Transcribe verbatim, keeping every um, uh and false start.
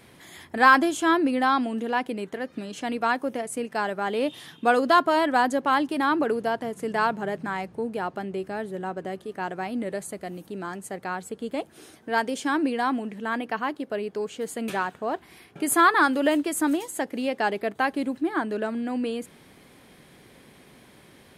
राधेश्याम मीणा मुंडला के नेतृत्व में शनिवार को तहसील कार्यालय बड़ौदा पर राज्यपाल के नाम बड़ौदा तहसीलदार भरत नायक को ज्ञापन देकर जिला बदर की कार्रवाई निरस्त करने की मांग सरकार से की गई। राधेश्याम मीणा मुंडला ने कहा कि परितोष सिंह राठौर किसान आंदोलन के समय सक्रिय कार्यकर्ता के रूप में आंदोलनों में